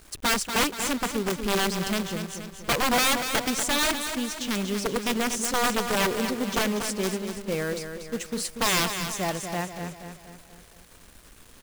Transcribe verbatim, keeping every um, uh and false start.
expressed great sympathy with Peter's intentions, but remarked that besides these changes it would be necessary to go into the general state of affairs, which was far from satisfactory.